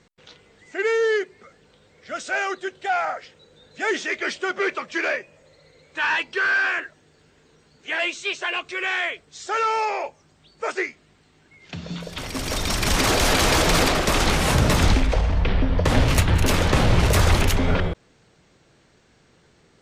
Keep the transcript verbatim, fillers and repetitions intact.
Philippe! Je sais où tu te caches! Viens ici que je te bute, enculé! Ta gueule! Viens ici, sale enculé! Salaud! Vas-y!